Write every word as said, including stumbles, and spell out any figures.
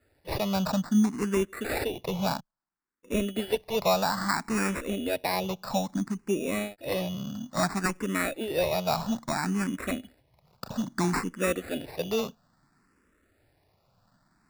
så man som familie vil kunne se det her. En af de vigtige roller har det også egentlig at bare lægge kortene på bordet, øhm, og så rigtig meget ud over at være helt ærlig omkring. Helt basic, hvad er det for en salat?